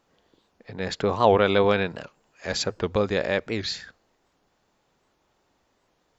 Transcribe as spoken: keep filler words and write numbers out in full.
and as to how relevant and acceptable their app is.